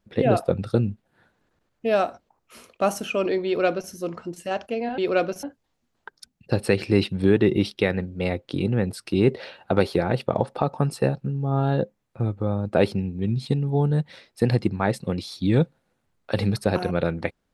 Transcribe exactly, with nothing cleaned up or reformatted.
Playlist Ja, dann drin. ja. Warst du schon irgendwie, oder bist du so ein Konzertgänger? Wie, oder bist du? Tatsächlich würde ich gerne mehr gehen, wenn es geht. Aber ja, ich war auf ein paar Konzerten mal. Aber da ich in München wohne, sind halt die meisten auch nicht hier. Also die müsste halt Ah, immer dann weg.